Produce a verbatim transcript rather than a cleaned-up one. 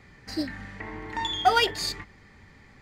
Oh wait!